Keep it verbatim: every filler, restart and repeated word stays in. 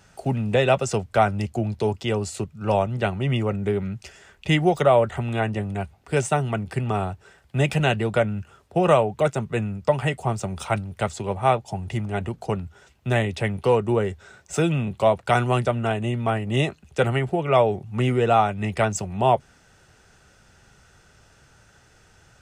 คุณได้รับประสบการณ์ในกรุงโตเกียวสุดร้อนอย่างไม่มีวันลืมที่พวกเราทำงานอย่างหนักเพื่อสร้างมันขึ้นมาในขณะเดียวกันพวกเราก็จำเป็นต้องให้ความสำคัญกับสุขภาพของทีมงานทุกคนในแชงโก้ด้วยซึ่งกรอบการวางจำหน่ายในใหม่นี้จะทำให้พวกเรามีเวลาในการส่งมอบ